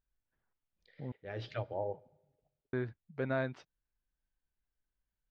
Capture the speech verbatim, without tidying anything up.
Und Ja, ich glaube auch. äh, Ben eins.